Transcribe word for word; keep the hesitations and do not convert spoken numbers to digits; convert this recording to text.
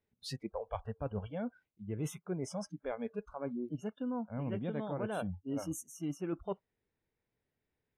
c'était pas, on partait pas de rien. Il y avait ces connaissances qui permettaient de travailler. Exactement. Hein, on exactement, est bien d'accord voilà. là-dessus. Voilà. C'est, c'est, c'est le propre